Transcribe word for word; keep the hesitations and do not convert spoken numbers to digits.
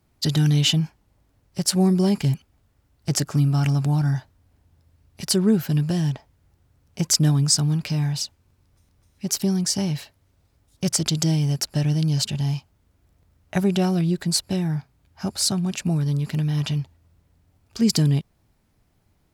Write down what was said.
It's a donation. It's a warm blanket. It's a clean bottle of water. It's a roof and a bed. It's knowing someone cares. It's feeling safe. It's a today that's better than yesterday. Every dollar you can spare helps so much more than you can imagine. Please donate.